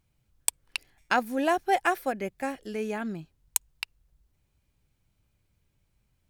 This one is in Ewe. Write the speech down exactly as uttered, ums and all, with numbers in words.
Avu la ƒe afɔ ɖeka le yame.